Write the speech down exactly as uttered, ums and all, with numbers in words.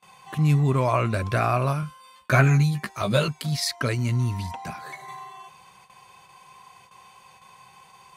knihu Roalda Dahla Karlík a velký skleněný výtah.